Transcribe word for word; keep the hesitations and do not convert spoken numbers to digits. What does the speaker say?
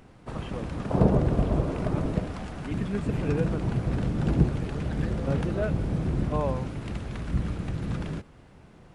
يجيب صفر ليفل بعد كده اه